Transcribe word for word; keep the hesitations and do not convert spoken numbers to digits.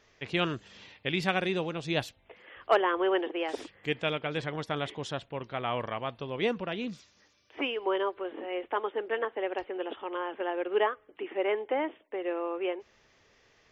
Región. Elisa Garrido, buenos días. Hola, muy buenos días. ¿Qué tal, alcaldesa? ¿Cómo están las cosas por Calahorra? ¿Va todo bien por allí? Sí, bueno, pues eh, estamos en plena celebración de las jornadas de la verdura, diferentes, pero bien.